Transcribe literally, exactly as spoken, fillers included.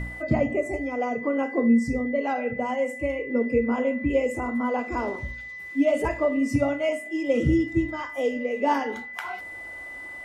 Lo que hay que señalar con la Comisión de la Verdad es que lo que mal empieza, mal acaba. Y esa comisión es ilegítima e ilegal.